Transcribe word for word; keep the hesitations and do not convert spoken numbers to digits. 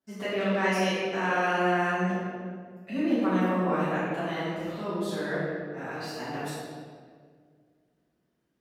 Sitten julkaisi, ähm, hyvin paljon kohua herättäneen The Closer, äh, stand-up